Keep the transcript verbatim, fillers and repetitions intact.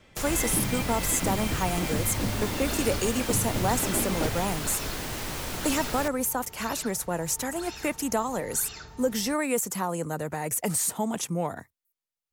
Place a scoop of stunning high-end goods for fifty to eighty percent less than similar brands. They have buttery soft cashmere sweaters starting at fifty dollars, luxurious Italian leather bags, and so much more.